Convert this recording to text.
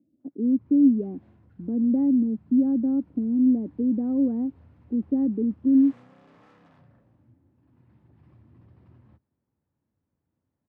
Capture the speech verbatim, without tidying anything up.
एह् स्हेई ऐ। बंदै नोकिया दा फोन लैते दा होऐ कुसै बिल्कुल